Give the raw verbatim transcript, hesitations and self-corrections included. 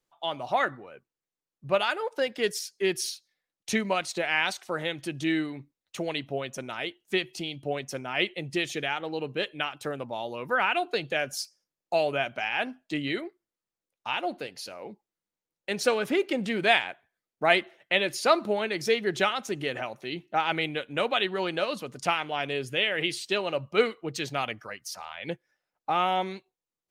on the hardwood. But I don't think it's it's too much to ask for him to do twenty points a night, fifteen points a night, and dish it out a little bit, not turn the ball over. I don't think that's all that bad. Do you? I don't think so. And so if he can do that, right, and at some point Xavier Johnson get healthy, I mean, nobody really knows what the timeline is there. He's still in a boot, which is not a great sign. Um,